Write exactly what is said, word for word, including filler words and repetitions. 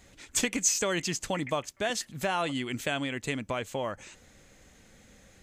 Tickets start at just twenty bucks. Best value in family entertainment by far.